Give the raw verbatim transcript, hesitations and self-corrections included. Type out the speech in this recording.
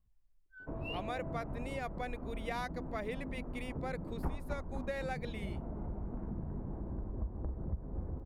हमर पत्नी अपन गुड़ियाक पहिल बिक्री पर खुशीसँ कूदय लगलीह।